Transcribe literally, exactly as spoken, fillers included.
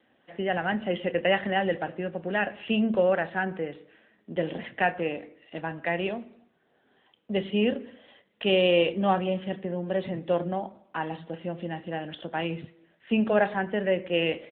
Castilla-La Mancha y secretaria general del Partido Popular, cinco horas antes del rescate bancario, decir que no había incertidumbres en torno a la situación financiera de nuestro país, cinco horas antes de que